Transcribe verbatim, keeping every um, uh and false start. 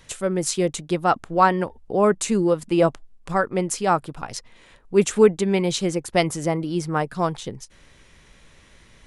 for Monsieur to give up one or two of the apartments he occupies, which would diminish his expenses and ease my conscience.